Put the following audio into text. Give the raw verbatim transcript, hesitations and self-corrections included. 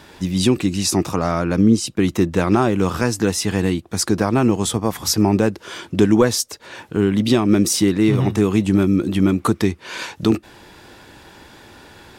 division qui existe entre la, la municipalité de Derna et le reste de la Syrie laïque, parce que Derna ne reçoit pas forcément d'aide de l'Ouest euh, libyen, même si elle est mmh. en théorie du même du même côté. Donc